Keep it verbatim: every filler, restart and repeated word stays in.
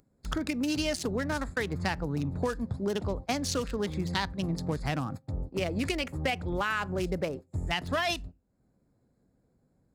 Crooked Media, so we're not afraid to tackle the important political and social issues happening in sports head on. Yeah, you can expect lively debates. That's right.